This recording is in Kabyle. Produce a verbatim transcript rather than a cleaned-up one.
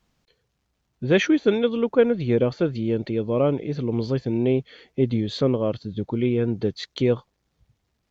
D acu i tenniḍ lukan ad greɣ tadyant yeḍran i tlemẓit-nni i d-yusan ɣer tdukli anda ttekkiɣ?